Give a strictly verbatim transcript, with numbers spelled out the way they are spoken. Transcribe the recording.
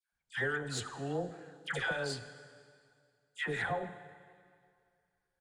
here in the school, because it helped